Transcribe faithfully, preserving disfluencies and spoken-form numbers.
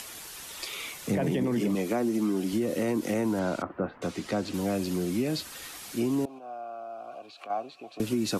Κάτι καινούργιο. Η μεγάλη δημιουργία, ένα από τα συστατικά της μεγάλης δημιουργίας είναι να ρισκάρεις και να ξεφύγεις από